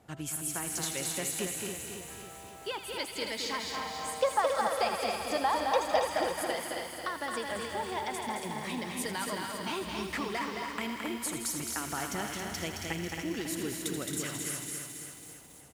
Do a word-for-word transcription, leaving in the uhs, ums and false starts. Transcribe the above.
Abis zweite Schwester Skizzy. Jetzt wisst ihr Bescheid. Skipper und Stacys Zimmer ist das Coolste. Aber seht euch vorher erstmal in meinem Zimmer um. Weltencooler. Ein Umzugsmitarbeiter trägt eine Pudelskulptur ins Haus.